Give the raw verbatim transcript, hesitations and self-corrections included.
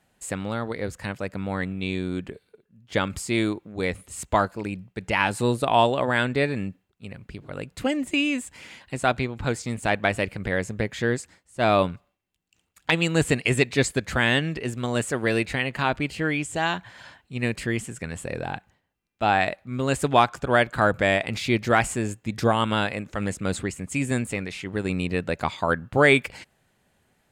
similar, where it was kind of like a more nude jumpsuit with sparkly bedazzles all around it. And, you know, people were like, twinsies. I saw people posting side-by-side comparison pictures. So, I mean, listen, is it just the trend? Is Melissa really trying to copy Teresa? You know, Teresa's going to say that. But Melissa walked the red carpet and she addresses the drama in, from this most recent season, saying that she really needed like a hard break.